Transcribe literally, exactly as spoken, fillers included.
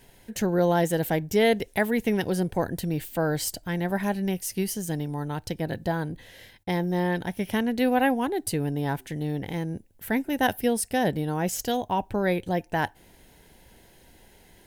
to realize that if I did everything that was important to me first, I never had any excuses anymore not to get it done. And then I could kind of do what I wanted to in the afternoon. And frankly, that feels good. You know, I still operate like that.